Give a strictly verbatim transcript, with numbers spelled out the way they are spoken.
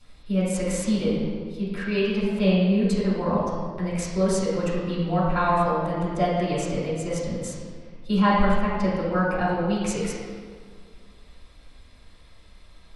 He had succeeded. He had created a thing new to the world, an explosive which would be more powerful than the deadliest in existence. He had perfected the work of a week's experiment.